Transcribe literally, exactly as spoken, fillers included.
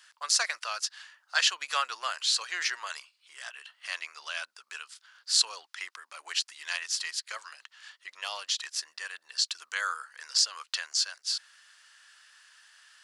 On second thoughts, I shall be gone to lunch, so here's your money," he added, handing the lad the bit of soiled paper by which the United States government acknowledged its indebtedness to the bearer in the sum of ten cents.